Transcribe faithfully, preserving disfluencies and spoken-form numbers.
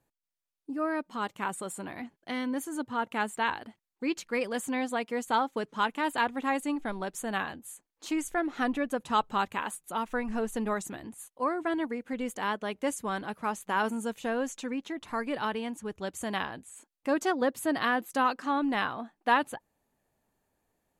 You're a podcast listener, and this is a podcast ad. Reach great listeners like yourself with podcast advertising from Libsyn Ads. Choose from hundreds of top podcasts offering host endorsements, or run a reproduced ad like this one across thousands of shows to reach your target audience with Libsyn Ads. Go to libsyn ads dot com now. That's